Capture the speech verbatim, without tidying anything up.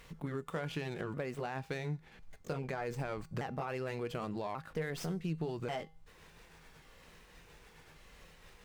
We were crushing, everybody's laughing. Some guys have that body language on lock. There are some people that